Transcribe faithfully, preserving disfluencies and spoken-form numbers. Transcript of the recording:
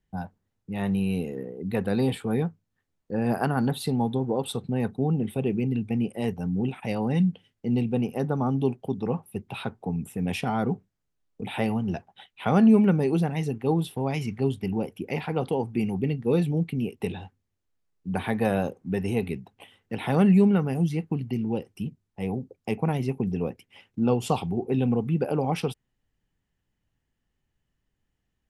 آه، يعني جدلية شوية. آه، أنا عن نفسي الموضوع بأبسط ما يكون. الفرق بين البني آدم والحيوان إن البني آدم عنده القدرة في التحكم في مشاعره، والحيوان لا. الحيوان يوم لما يقول أنا عايز أتجوز فهو عايز يتجوز دلوقتي، أي حاجة هتقف بينه وبين الجواز ممكن يقتلها. ده حاجة بديهية جدا. الحيوان اليوم لما يعوز ياكل دلوقتي هيو- هيكون عايز ياكل دلوقتي. لو صاحبه اللي مربيه بقاله عشر